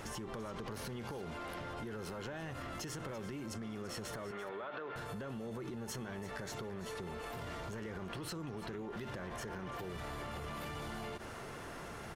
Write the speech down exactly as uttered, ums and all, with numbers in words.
сеў палату прадстаўнікоў і разважае, ці сапраўды змянілася стаўленне ўладаў да мовы і нацыянальных каштоўнасцяў. З Олегам Трусавым гутарыў Віталь Цыганкоў.